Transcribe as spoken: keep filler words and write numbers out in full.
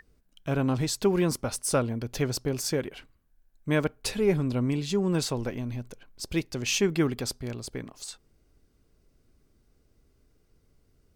är en av historiens bäst säljande tv-spelserier. Med över trehundra miljoner sålda enheter, spritt över tjugo olika spel och spin-offs.